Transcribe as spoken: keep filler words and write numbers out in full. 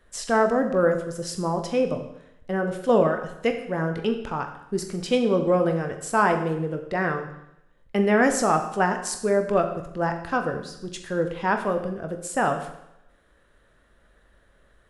Starboard berth was a small table, and on the floor a thick round ink pot, whose continual rolling on its side made me look down, and there I saw a flat square book with black covers, which curved half open of itself.